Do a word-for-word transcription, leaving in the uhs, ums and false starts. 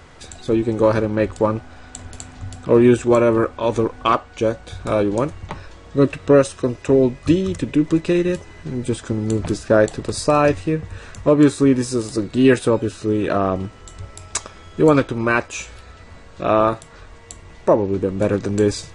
So you can go ahead and make one, or use whatever other object uh, you want. I'm going to press control D to duplicate it. I'm just going to move this guy to the side here. Obviously this is a gear, so obviously um, you want it to match. Uh, probably better than this.